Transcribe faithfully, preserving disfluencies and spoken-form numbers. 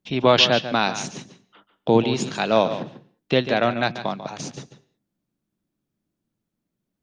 کی باشد مست، قولیست خلاف، دل در آن نتوان بست.